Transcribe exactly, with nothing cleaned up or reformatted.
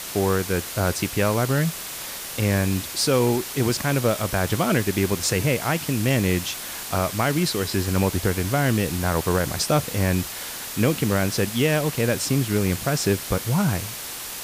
for the uh, T P L library. And so it was kind of a, a badge of honor to be able to say, hey, I can manage uh, my resources in a multi-threaded environment and not overwrite my stuff. And Note came around and said, yeah, okay, that seems really impressive, but why?